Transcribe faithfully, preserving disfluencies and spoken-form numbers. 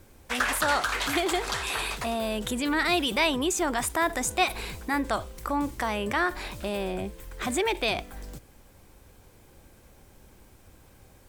元気そうえー、木島愛理だいに章がスタートして、なんと今回が、えー、初めて